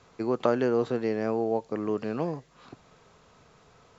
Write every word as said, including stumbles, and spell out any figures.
they go toilet also they never walk alone you know